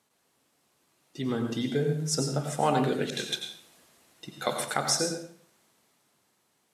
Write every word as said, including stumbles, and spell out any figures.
Die Mandibeln sind nach vorne gerichtet, die Kopfkapsel